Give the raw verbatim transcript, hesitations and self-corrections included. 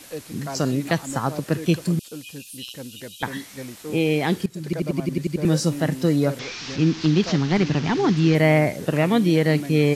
sono incazzato perché tu e anche tu mi ho sofferto io. In, invece magari proviamo a dire proviamo a dire che